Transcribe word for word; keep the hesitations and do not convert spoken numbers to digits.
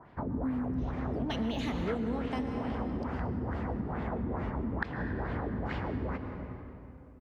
Cũng mạnh mẽ hẳn luôn đúng không ta?